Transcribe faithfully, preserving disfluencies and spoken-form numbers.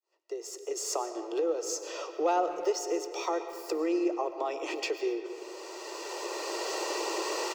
This is Simon Lewis. Well, this is part three of my interview.